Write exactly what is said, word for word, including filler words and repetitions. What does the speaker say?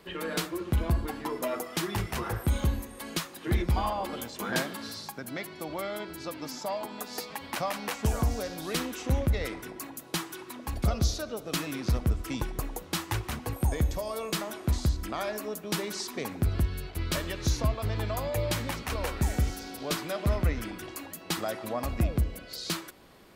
Actually, I'm going to talk with you about three plants. Three marvelous plants that make the words of the psalmist come true and ring true again. Consider the lilies of the field. They toil not, neither do they spin. And yet Solomon in all his glory was never arrayed like one of these.